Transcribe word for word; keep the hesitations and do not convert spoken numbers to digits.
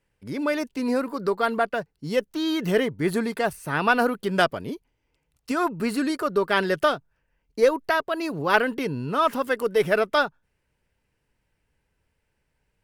अघि मैले तिनीहरूको दोकानबाट यति धेरै बिजुलीका सामानहरू किन्दा पनि त्यो बिजुलीको दोकानले त एउटा पनि वारन्टी नथपेको देखेर त